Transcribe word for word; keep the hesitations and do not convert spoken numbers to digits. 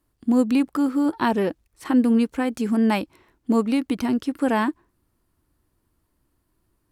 मोब्लिब गोहो आरो सान्दुंनिफ्राय दिहुन्नाय मोब्लिब बिथांखिफोरा